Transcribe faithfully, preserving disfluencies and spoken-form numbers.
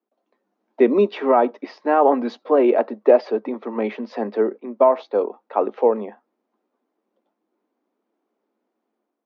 The meteorite is now on display at the Desert Information Center in Barstow, California.